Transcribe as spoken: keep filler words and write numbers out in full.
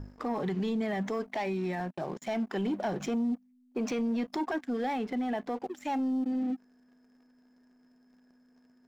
cơ hội được đi nên là tôi cày uh, kiểu xem clip ở trên trên trên YouTube các thứ này, cho nên là tôi cũng xem